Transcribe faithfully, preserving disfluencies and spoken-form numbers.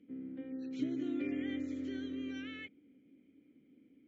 For the rest of my